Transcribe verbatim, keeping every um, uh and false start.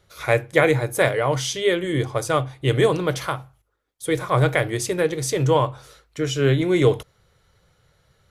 还压力还在，然后失业率好像也没有那么差，所以他好像感觉现在这个现状就是因为有